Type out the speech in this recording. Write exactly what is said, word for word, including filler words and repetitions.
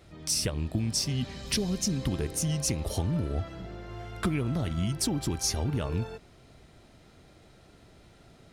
抢工期、抓进度的基建狂魔，更让那一座座桥梁